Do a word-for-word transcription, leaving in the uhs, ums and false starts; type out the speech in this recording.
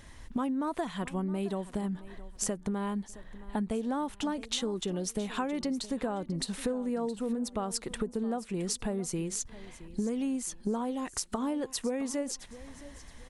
"My mother had one made of them," said the man, and they laughed like children as they hurried into the garden to fill the old woman's basket with the loveliest posies. Lilies, lilacs, violets, roses.